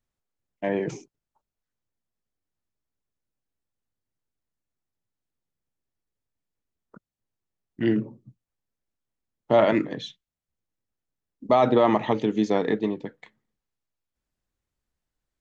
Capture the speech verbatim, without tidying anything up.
ايوه. امم. فايش بعد بقى مرحلة الفيزا ايه دنيتك؟